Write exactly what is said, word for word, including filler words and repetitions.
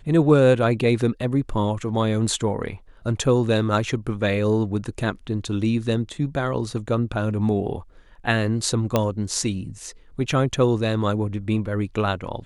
In a word, I gave them every part of my own story, and told them I should prevail with the captain to leave them two barrels of gunpowder more, and some garden seeds, which I told them I would have been very glad of.